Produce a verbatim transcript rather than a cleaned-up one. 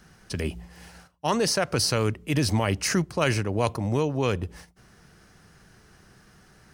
today. On this episode, it is my true pleasure to welcome Will Wood